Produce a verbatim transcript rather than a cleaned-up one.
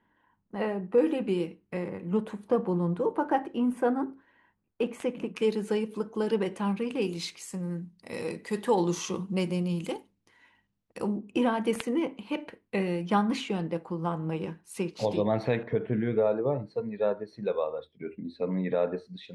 e, böyle bir e, lütufta bulunduğu, fakat insanın eksiklikleri, zayıflıkları ve Tanrı ile ilişkisinin e, kötü oluşu nedeniyle e, iradesini hep e, yanlış yönde kullanmayı O seçtiği. zaman sen kötülüğü galiba insanın iradesiyle bağdaştırıyorsun. İnsanın iradesi dışında